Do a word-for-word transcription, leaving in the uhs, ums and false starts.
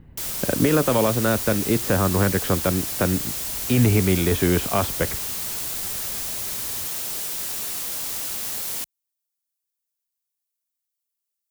Millä tavalla sä näet tämän itse, Hannu Henriksson, tämän, tämän inhimillisyysaspektin?